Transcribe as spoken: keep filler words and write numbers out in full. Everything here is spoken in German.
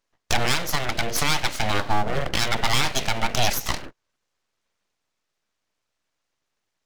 Gemeinsam mit dem Zeigerfingerbogen kam er bereits am Orchester.